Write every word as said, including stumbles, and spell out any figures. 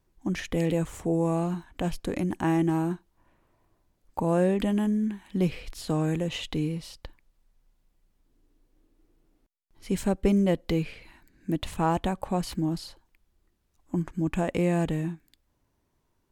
und stell dir vor, dass du in einer goldenen Lichtsäule stehst. Sie verbindet dich mit Vater Kosmos und Mutter Erde